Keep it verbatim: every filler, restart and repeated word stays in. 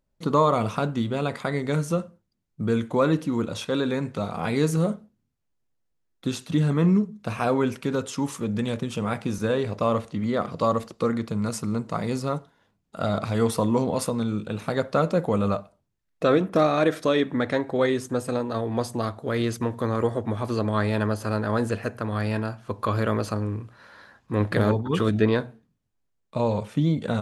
تدور على حد يبيع لك حاجة جاهزة بالكواليتي والأشكال اللي انت عايزها، تشتريها منه. تحاول كده تشوف الدنيا هتمشي معاك ازاي، هتعرف تبيع، هتعرف تتارجت الناس اللي انت عايزها، آه، هيوصل لهم اصلا ال- الحاجة بتاعتك ولا لا. طب انت عارف طيب مكان كويس مثلا او مصنع كويس ممكن اروحه بمحافظة معينة مثلا او انزل حتة معينة في القاهرة مثلا، ممكن هو اروح اشوف بص، الدنيا. اه في